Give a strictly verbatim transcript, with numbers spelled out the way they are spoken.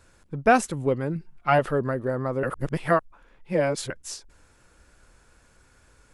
The best of women, I've heard my grandmother, yes, it's